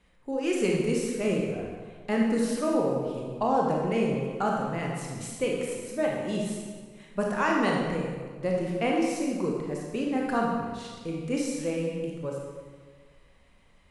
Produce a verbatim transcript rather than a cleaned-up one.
who is in disfavor, and to throw on him all the blame of other men's mistakes is very easy. But I maintain that if anything good has been accomplished in this reign, it was